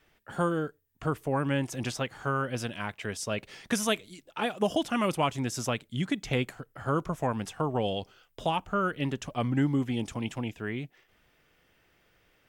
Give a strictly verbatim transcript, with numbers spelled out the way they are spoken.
her performance and just like her as an actress, like, because it's like I the whole time I was watching this is like you could take her, her performance, her role, plop her into t- a new movie in twenty twenty-three,